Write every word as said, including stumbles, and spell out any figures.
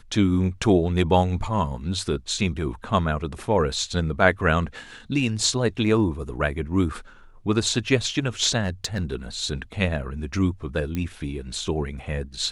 Two tall nibong palms that seemed to have come out of the forests in the background leaned slightly over the ragged roof, with a suggestion of sad tenderness and care in the droop of their leafy and soaring heads.